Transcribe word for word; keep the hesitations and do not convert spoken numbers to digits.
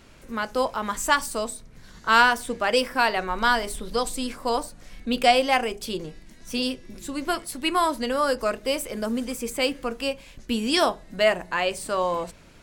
mató a mazazos a su pareja, a la mamá de sus dos hijos, Micaela Recchini. ¿Sí? Supimos, supimos de nuevo de Cortés en dos mil dieciséis porque pidió ver a esos